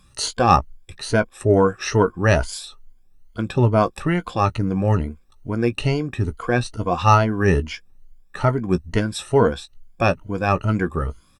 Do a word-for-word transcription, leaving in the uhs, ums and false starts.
stop except for short rests, until about three o'clock in the morning, when they came to the crest of a high ridge, covered with dense forest, but without undergrowth.